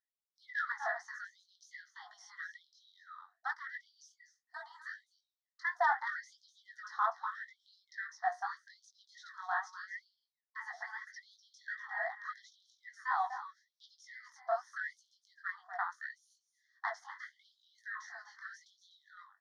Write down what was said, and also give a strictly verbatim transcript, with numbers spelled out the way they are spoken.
My services are needed, babysitter. Look at it. Who needs it? Turns out every single one of the top one hundred New York Times bestselling babysitters in the last year has a freelance community to edit and publish yourself. You experience both sides of the writing process. I've seen that it truly goes into you.